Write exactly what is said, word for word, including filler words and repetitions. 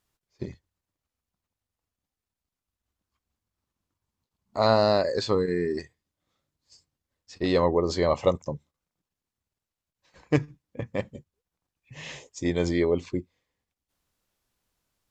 sí. Ah, eso es. Sí, ya me acuerdo, se llama Frampton. Sí, no sé, igual fui.